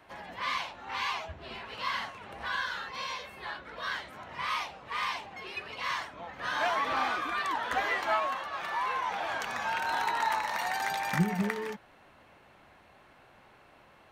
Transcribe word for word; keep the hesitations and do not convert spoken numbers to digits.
Hey, hey, here we go. Comments number one. Hey, hey, here we go. Comments. There we go.